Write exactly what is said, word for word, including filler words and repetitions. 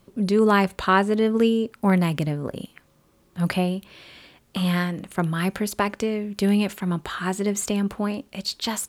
do life positively or negatively, okay? And from my perspective, doing it from a positive standpoint, it's just